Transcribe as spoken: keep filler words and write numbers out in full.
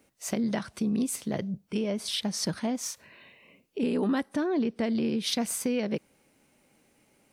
celle d'Artémis, la déesse chasseresse. Et au matin, elle est allée chasser avec